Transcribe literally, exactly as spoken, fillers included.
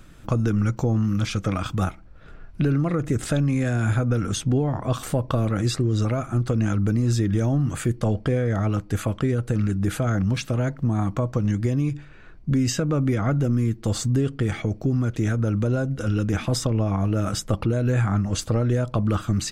قدم لكم نشرة الأخبار. للمرة الثانية هذا الأسبوع أخفق رئيس الوزراء أنتوني ألبانيزي اليوم في التوقيع على اتفاقية للدفاع المشترك مع بابوا نيوغيني بسبب عدم تصديق حكومة هذا البلد الذي حصل على استقلاله عن أستراليا قبل خمسين